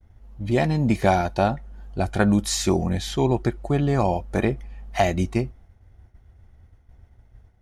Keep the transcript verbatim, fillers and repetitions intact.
Viene indicata la traduzione solo per quelle opere edite